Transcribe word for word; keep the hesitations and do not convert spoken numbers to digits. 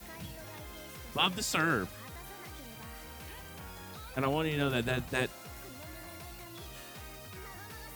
Love the serve. And I want you to know that that that